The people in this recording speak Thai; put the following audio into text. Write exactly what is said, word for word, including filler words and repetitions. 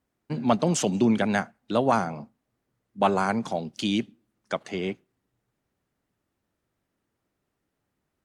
มันต้องสมดุลกันนะระหว่างบาลานซ์ของ give กับ take